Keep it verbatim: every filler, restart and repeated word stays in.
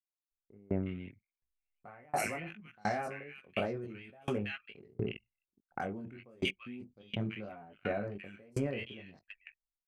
em, pagar, bueno, pagarles o para ello brindarles eh, algún tipo de kit, por ejemplo, a creadores de contenido y decirles,